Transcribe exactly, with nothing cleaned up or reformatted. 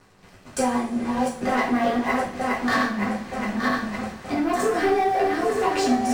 done. That was that night at that night at that night. And I'm also kind of in health sections.